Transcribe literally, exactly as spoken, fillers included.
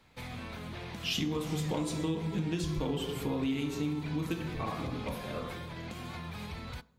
She was responsible in this post for liaising with the Department of Health.